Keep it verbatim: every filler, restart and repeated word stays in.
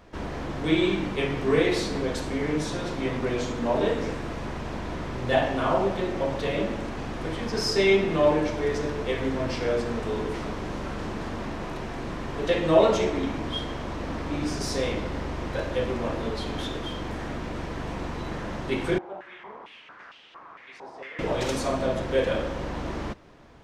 We embrace new experiences, we embrace knowledge that now we can obtain, which is the same knowledge base that everyone shares in the world. The technology we use is the same that everyone else uses. The equipment we use is the same or even sometimes better